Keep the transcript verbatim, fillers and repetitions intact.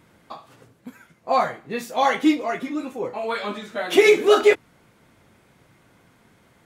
Alright, just alright, keep alright, keep looking for it. Oh wait, on Jesus Christ. Keep looking